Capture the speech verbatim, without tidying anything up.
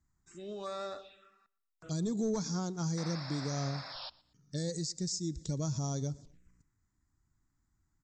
anigu waxaan ahay rabbiga ee iska siib kabahaaga